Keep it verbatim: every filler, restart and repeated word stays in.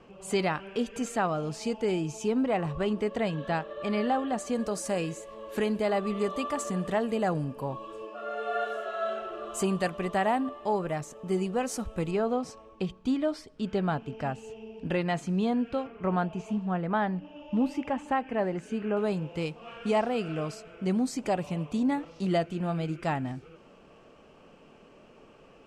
Será este sábado siete de diciembre a las veinte treinta en el aula ciento seis, frente a la Biblioteca Central de la UNCO. Se interpretarán obras de diversos periodos, estilos y temáticas: Renacimiento, romanticismo alemán, música sacra del siglo veinte y arreglos de música argentina y latinoamericana.